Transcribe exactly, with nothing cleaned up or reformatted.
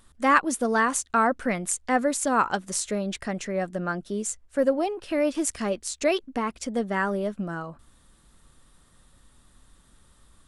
That was the last our prince ever saw of the strange country of the monkeys, for the wind carried his kite straight back to the Valley of Mo.